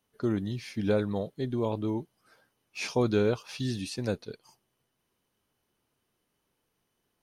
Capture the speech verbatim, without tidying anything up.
La colonie fut l'Allemand Eduardo Schroeder, fils du sénateur.